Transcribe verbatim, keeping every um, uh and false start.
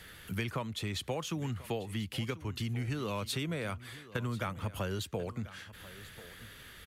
Velkommen til Sportsugen, hvor vi kigger på de nyheder og temaer, der nu engang har præget sporten.